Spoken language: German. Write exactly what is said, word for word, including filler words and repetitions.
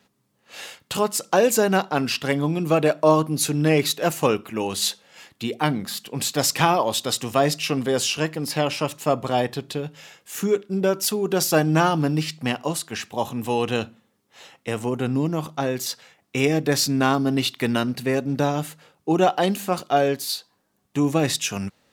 Trotz all seiner Anstrengungen war der Orden zunächst erfolglos. Die Angst und das Chaos, das du weißt schon, wers Schreckensherrschaft verbreitete, führten dazu, dass sein Name nicht mehr ausgesprochen wurde. Er wurde nur noch als er, dessen Name nicht genannt werden darf, oder einfach als »Du weißt schon«,